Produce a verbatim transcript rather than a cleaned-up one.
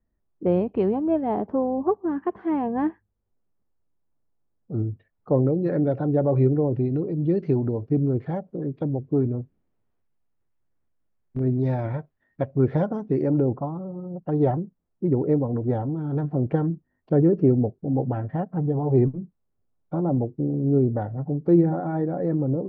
để kiểu giống như là thu hút à, khách hàng á. Ừ. Còn nếu như em đã tham gia bảo hiểm rồi thì nếu em giới thiệu được thêm người khác cho một người nữa, người nhà á, hoặc người khác á, thì em đều có tay giảm. Ví dụ em vẫn được giảm à, năm phần trăm cho giới thiệu một một bạn khác tham gia bảo hiểm. Đó là một người bạn ở công ty hay ai đó em mà nếu